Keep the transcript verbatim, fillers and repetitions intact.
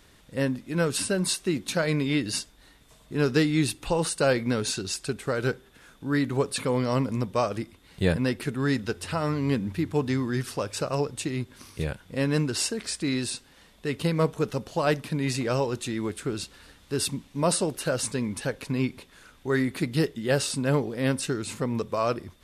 And, you know, since the Chinese, you know, they use pulse diagnosis to try to read what's going on in the body. Yeah. And they could read the tongue, and people do reflexology. Yeah. And in the sixties, they came up with applied kinesiology, which was this muscle testing technique where you could get yes-no answers from the body.